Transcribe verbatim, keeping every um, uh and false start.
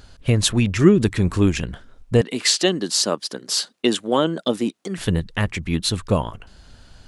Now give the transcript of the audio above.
Hence we drew the conclusion that extended substance is one of the infinite attributes of God.